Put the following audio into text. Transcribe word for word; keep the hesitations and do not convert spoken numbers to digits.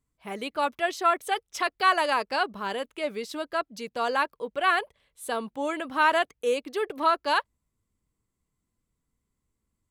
helicopter shot सँ छक्का लगा कऽ भारत के विश्व कप जितौलाक उपरान्त सम्पूर्ण भारत एकजुट भऽ कऽ